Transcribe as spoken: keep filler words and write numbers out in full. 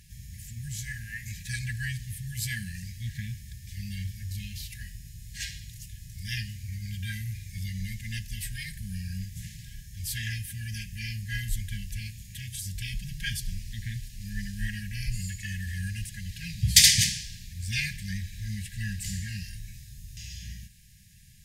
before zero, ten degrees before zero. Okay. On the exhaust strip. Now, what I'm going to do is I'm going to open up this rocker arm and see how far that valve goes until it top, touches the top of the piston. Okay. And we're going to read our dial indicator here, and it's going to tell us exactly how much clearance we got.